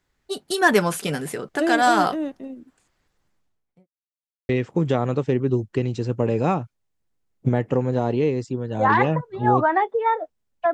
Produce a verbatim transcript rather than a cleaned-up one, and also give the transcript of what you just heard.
い、今でも好きなんですよ。だうんうんから、うんうん。बेवकूफ जाना तो फिर भी धूप के नीचे से पड़ेगा। मेट्रो में जा रही है, एसी में जा रही यार है तब ये वो। होगा ना कि यार